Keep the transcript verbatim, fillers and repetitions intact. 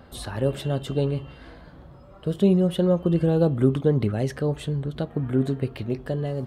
सारे ऑप्शन आ चुके हैं दोस्तों। इन ऑप्शन में आपको दिख रहा होगा ब्लूटूथ एंड डिवाइस का ऑप्शन। दोस्तों आपको ब्लूटूथ पे क्लिक करना है।